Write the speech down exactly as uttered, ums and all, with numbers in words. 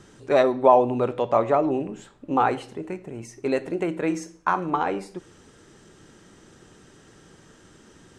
é igual ao número total de alunos, mais trinta e três. Ele é trinta e três a mais do